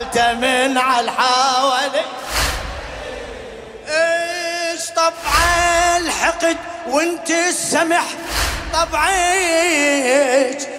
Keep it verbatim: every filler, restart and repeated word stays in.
من على الحوالي ايش طبع الحقد وانت السمح طبعك